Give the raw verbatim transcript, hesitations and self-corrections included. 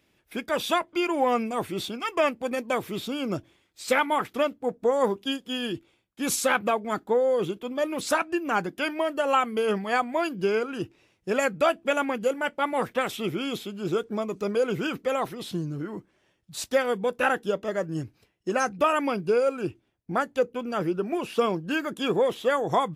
Fica só piruando na oficina, andando por dentro da oficina, se amostrando pro povo que, que, que sabe de alguma coisa e tudo, mas ele não sabe de nada. Quem manda lá mesmo é a mãe dele. Ele é doido pela mãe dele, mas pra mostrar serviço e dizer que manda também, ele vive pela oficina, viu? Diz que botaram aqui a pegadinha. Ele adora a mãe dele, mais que tudo na vida. Moção, diga que você é o Rob.